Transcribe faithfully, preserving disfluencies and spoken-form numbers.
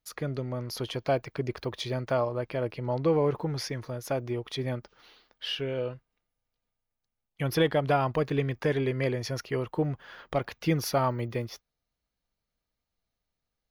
scându-mă în societate cât de cât occidentală, dar chiar dacă e Moldova, oricum sunt influențat de Occident. Și eu înțeleg că da, am poate limitările mele, în sens că eu oricum parcă tind să am identitate